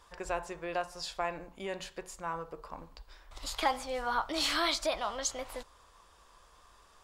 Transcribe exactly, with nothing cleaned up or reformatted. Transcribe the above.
gesagt, sie will, dass das Schwein ihren Spitzname bekommt. Ich kann es mir überhaupt nicht vorstellen ohne Schnitzel.